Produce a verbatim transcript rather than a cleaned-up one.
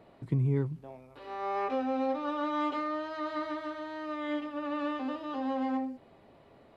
You can hear...